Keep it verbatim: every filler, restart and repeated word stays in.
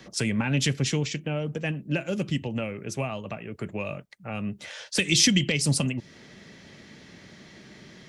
So your manager for sure should know, but then let other people know as well about your good work. Um, so it should be based on something